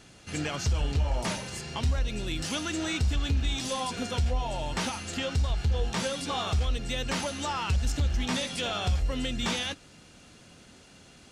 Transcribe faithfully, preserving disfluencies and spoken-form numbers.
Down stone walls. I'm readingly, willingly killing the law, cause I'm raw. Cop killer, gorilla. Wanted dead or alive, this country nigga from Indiana.